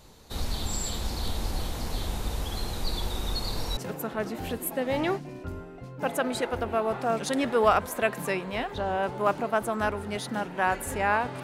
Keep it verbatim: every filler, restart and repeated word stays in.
O co chodzi w przedstawieniu? Bardzo mi się podobało to, że nie było abstrakcyjnie, że była prowadzona również narracja.